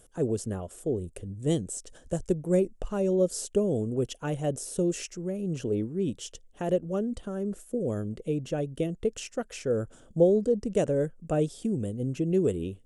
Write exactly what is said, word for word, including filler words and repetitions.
I was now fully convinced that the great pile of stone which I had so strangely reached had at one time formed a gigantic structure molded together by human ingenuity.